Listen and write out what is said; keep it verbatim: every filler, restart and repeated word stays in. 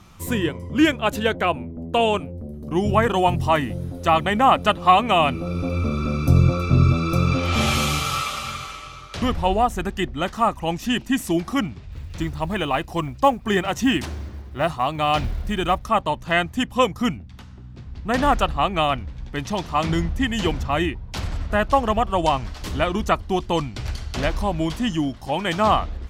เสี่ยงเลี่ยงอาชญากรรมตอนรู้ไว้ระวังภัยจากนายหน้าจัดหางานด้วยภาวะเศรษฐกิจและค่าครองชีพที่สูงขึ้นจึงทำให้หลายๆคนต้องเปลี่ยนอาชีพและหางานที่ได้รับค่าตอบแทนที่เพิ่มขึ้นนายหน้าจัดหางานเป็นช่องทางหนึ่งที่นิยมใช้แต่ต้องระมัดระวังและรู้จักตัวตนและข้อมูลที่อยู่ของนายหน้า